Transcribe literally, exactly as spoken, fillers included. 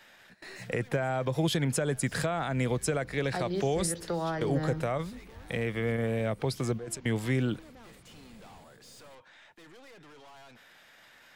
את הבחור שנמצא לצדך, אני רוצה להקריא לך פוסט שהוא כתב, והפוסט הזה בעצם יוביל